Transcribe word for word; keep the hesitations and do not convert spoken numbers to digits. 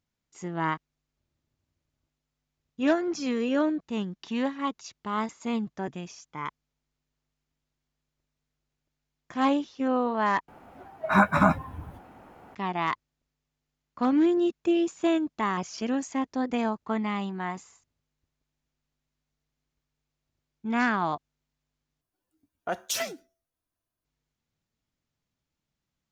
率は よんじゅうよんてんきゅうはちパーセント でした。開票はからコミュニティセンター城里で行います。なお、あっちい